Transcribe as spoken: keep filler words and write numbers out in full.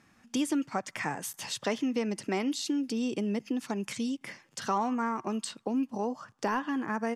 In diesem Podcast sprechen wir mit Menschen, die inmitten von Krieg, Trauma und Umbruch daran arbeiten,